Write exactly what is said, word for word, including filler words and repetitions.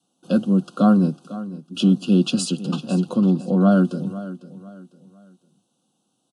Edward Garnett, Garnett, G K Chesterton, and Conall O'Riordan.